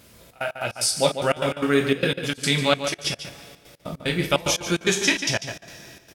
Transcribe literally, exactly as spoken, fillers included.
I, I looked around what everybody did, and it just seemed like chit-chat. Uh, maybe fellowship was just chit-chat.